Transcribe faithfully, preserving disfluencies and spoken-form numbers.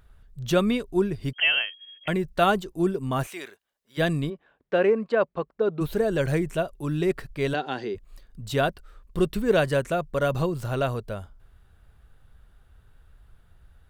जमी उल हिकाया आणि ताज उल मासीर यांनी तरेनच्या फक्त दुसऱ्या लढाईचा उल्लेख केला आहे, ज्यात पृथ्वीराजाचा पराभव झाला होता.